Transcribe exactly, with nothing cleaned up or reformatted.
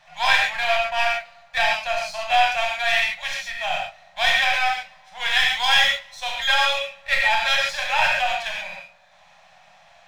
गोंय फुडें वचपाक ते आमचा सदांच आमकां एक पुश दिता गोंयकारांक फुडें गोंय सगळ्यांक एक आदर्श राज्य जावचें म्हणून